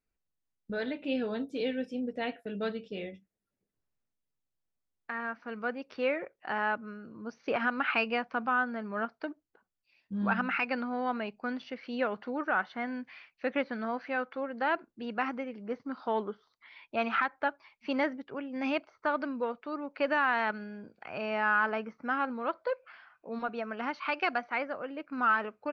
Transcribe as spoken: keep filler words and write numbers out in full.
بقولك ايه، هو انت ايه الروتين بتاعك في البودي كير؟ آه في البودي كير، آم، بصي اهم حاجة طبعا المرطب. واهم امم. حاجة ان هو ما يكونش فيه عطور، عشان فكرة ان هو فيه عطور ده بيبهدل الجسم خالص. يعني حتى في ناس بتقول ان هي بتستخدم بعطور وكده، آم، آه، على جسمها المرطب وما بيعملهاش حاجة. بس عايزة اقولك مع كل